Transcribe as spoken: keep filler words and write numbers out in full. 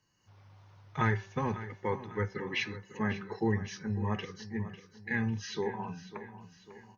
I thought about whether we should find coins and medals in it, and so on.